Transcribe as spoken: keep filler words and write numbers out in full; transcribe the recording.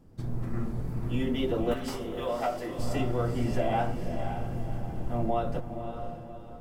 You need a list. You'll have to see where he's at and what the